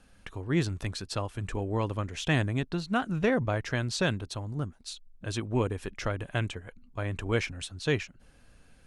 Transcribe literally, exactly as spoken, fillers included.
Practical reason thinks itself into a world of understanding, it does not thereby transcend its own limits, as it would if it tried to enter it by intuition or sensation.